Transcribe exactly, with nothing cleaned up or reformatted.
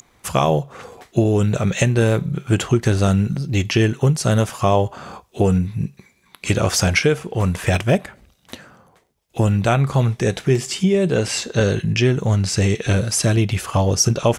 Frau und am Ende betrügt er dann die Jill und seine Frau und geht auf sein Schiff und fährt weg. Und dann kommt der Twist hier, dass äh, Jill und Say, äh, Sally, die Frau, sind auf